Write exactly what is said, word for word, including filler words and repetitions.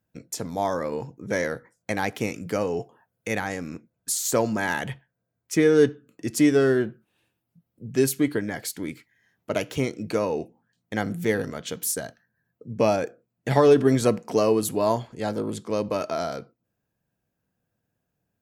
tomorrow there and I can't go, and I am so mad. It's either, it's either this week or next week, but I can't go, and I'm very much upset. But Harley brings up Glow as well. Yeah, there was Glow, but uh,